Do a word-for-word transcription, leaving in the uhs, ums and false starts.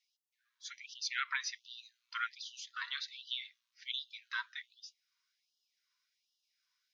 Su profesión principal durante sus años allí fue el cantante gospel.